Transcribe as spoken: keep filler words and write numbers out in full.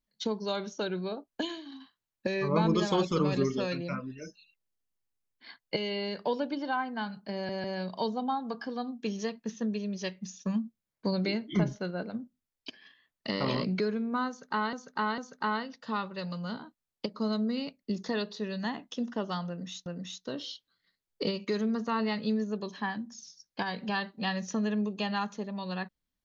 Çok zor bir soru bu. Ee, Tamam, Ben bu da son bilemezdim, sorumuz öyle olur zaten söyleyeyim. tahminen. Ee, olabilir, aynen. Ee, o zaman bakalım, bilecek misin, bilmeyecek misin? Bunu bir test edelim. Ee, Tamam. görünmez el, el, el kavramını ekonomi literatürüne kim kazandırmıştır? Ee, görünmez el, yani invisible hand. Ger- ger- yani sanırım bu genel terim olarak